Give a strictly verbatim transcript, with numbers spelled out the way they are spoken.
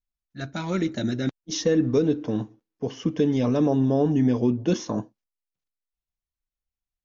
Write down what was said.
La parole est à Madame Michèle Bonneton, pour soutenir l'amendement numéro deux cents.